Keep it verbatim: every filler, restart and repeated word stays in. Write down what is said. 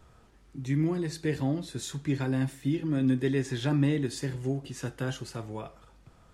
Du moins l'espérance, soupira l'infirme, ne délaisse jamais le cerveau qui s'attache au savoir.